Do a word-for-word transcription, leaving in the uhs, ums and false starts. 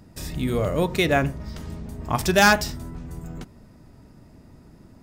You are okay then. After that,